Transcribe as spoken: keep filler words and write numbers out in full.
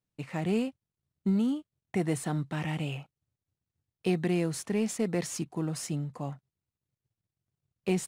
dejaré ni te desampararé. Hebreos trece, versículo cinco. Es